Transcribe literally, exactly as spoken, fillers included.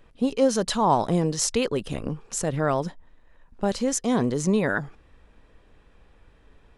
"He is a tall and stately king," said Harold, "but his end is near."